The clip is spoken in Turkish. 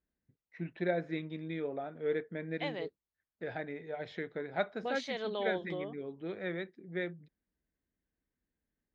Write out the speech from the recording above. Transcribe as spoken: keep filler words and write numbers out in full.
Kültürel zenginliği olan, öğretmenlerin de, Evet. eee, hani, aşağı yukarı hatta sadece Başarılı kültürel olduğu. zenginliği olduğu, evet ve